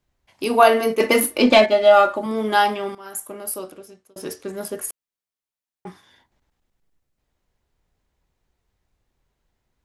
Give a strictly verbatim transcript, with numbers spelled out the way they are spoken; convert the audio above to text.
Igualmente, pues ella ya lleva como un año más con nosotros, entonces pues nos extraña.